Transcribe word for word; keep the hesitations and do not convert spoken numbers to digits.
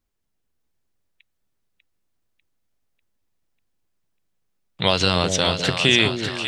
맞아, 맞아. 특히